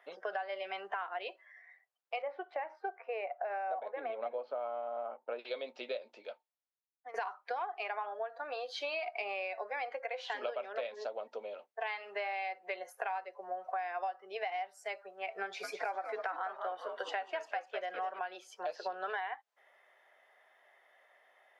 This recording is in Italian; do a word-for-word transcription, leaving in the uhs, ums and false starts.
tipo dalle elementari, ed è successo che uh, Vabbè, ovviamente una cosa praticamente identica. Esatto, eravamo molto amici e ovviamente crescendo sulla partenza quantomeno prende delle strade comunque a volte diverse, quindi non ci non si ci trova si più tanto, tanto sotto certi aspetti ed è normalissimo eh sì. secondo me.